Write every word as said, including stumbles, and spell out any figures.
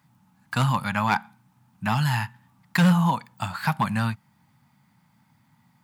Cơ hội ở đâu ạ? Đó là cơ hội ở khắp mọi nơi.